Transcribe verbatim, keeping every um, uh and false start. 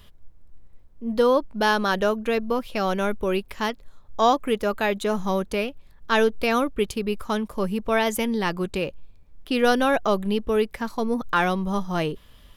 Dope বা মাদক দ্ৰব্য সেৱনৰ পৰীক্ষাত অকৃতকাৰ্য হওঁতে আৰু তেওঁৰ পৃথিৱীখন খহি পৰা যেন লাগোতে কিৰণৰ অগ্নিপৰীক্ষাসমূহ আৰম্ভ হয়।